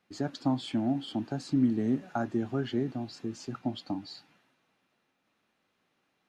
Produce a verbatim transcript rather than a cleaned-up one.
Les abstentions sont assimilées à des rejets dans ces circonstances.